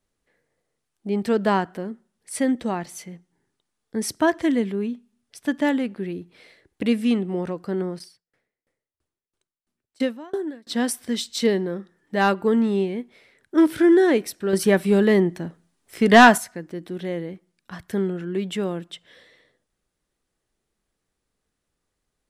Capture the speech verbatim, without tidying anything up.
Dintr-o dată se întoarse. În spatele lui stătea Legree, privind morocănos. Ceva în această scenă de agonie înfrâna explozia violentă, firească de durere, a tânărului George.